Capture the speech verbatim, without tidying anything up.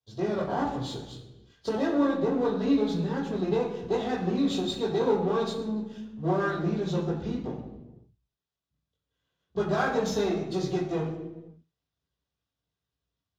They're the officers. So they were, they were leaders naturally. They, they had leadership skills. They were ones who were leaders of the people. But God didn't say, just get them